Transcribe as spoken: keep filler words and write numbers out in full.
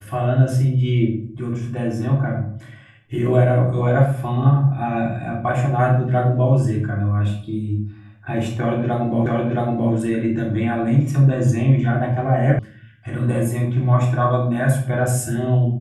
falando assim de, de outros desenhos, cara, eu era, eu era fã, a- apaixonado do Dragon Ball Z, cara. Eu acho que a história do Dragon Ball, a história do Dragon Ball Z ali também, além de ser um desenho, já naquela época, era um desenho que mostrava, né, a superação,